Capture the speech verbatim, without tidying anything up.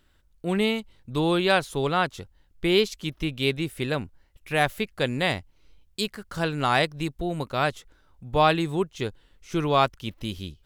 उ'नें दो ज्हार सोलां च पेश कीती गेदी फिल्म ट्रैफिक कन्नै इक खलनायक दी भूमका च बालीवुड च शुरुआत कीती ही।